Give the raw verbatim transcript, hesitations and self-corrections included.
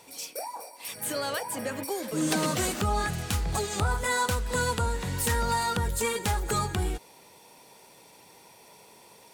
Целовать тебя в губы. Новый год у модного клуба. Целовать тебя в губы.